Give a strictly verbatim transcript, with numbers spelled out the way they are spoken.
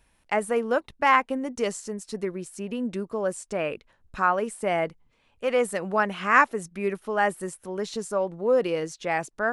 As they looked back in the distance to the receding ducal estate, Polly said, "It isn't one half as beautiful as this delicious old wood is, Jasper."